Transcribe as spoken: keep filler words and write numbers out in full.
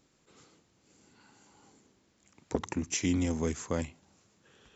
подключение вай фай